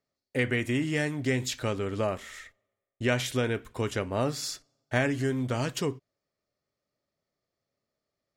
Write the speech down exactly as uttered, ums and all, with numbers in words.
Ebediyen genç kalırlar. Yaşlanıp kocamaz, her gün daha çok